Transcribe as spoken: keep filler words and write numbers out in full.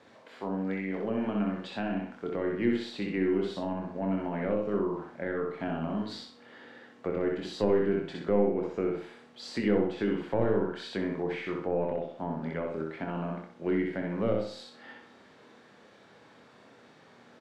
from the aluminum tank that I used to use on one of my other air cannons, but I decided to go with the C O two fire extinguisher bottle on the other cannon, leaving this.